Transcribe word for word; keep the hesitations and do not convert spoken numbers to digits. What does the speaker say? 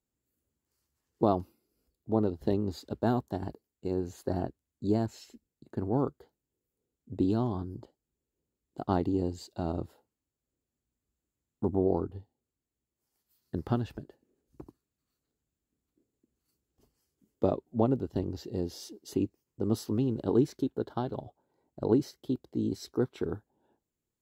Well, one of the things about that is that, yes, you can work beyond the ideas of reward and punishment. But one of the things is, see, the Muslimin at least keep the title, at least keep the scripture